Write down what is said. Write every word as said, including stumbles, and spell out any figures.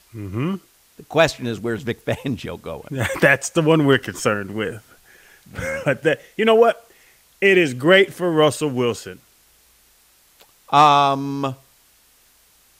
Mm-hmm. The question is, where's Vic Fangio going? That's the one we're concerned with. But that, you know what? It is great for Russell Wilson. Um,